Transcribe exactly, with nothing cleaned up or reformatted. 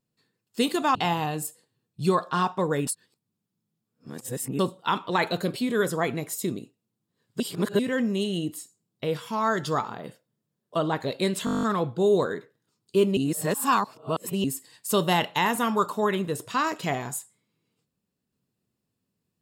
Think about it as your operator. So I'm like a computer is right next to me. The computer needs a hard drive or like an internal board. It needs these so that as I'm recording this podcast,